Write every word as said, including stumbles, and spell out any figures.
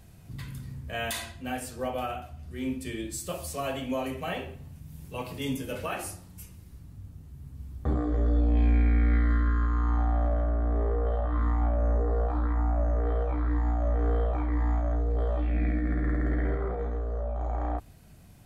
Uh, nice rubber ring to stop sliding while you're playing. Lock it into the place.